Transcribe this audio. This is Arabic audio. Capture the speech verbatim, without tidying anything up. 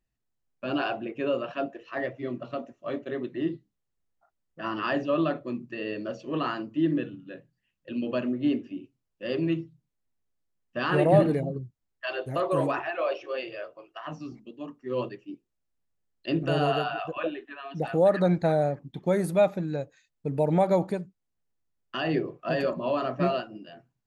فانا قبل كده دخلت في حاجه فيهم، دخلت في اي تريبل اي. يعني عايز اقول لك كنت مسؤول عن تيم ال- المبرمجين فيه، فاهمني؟ يا فيعني راجل كانت يا راجل. كانت ده تجربه ده حلوه شويه، كنت حاسس بدور قيادي فيه. انت ده ده, ده, ده, قول لي كده ده مثلا حوار. ده انت كنت كويس بقى في ال- في البرمجه وكده. ايوه، انت ايوه، ما هو انا فعلا